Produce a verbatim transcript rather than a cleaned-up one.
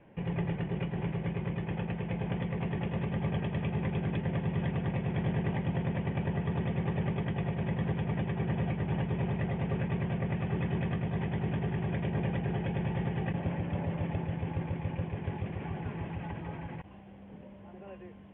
I'm gonna do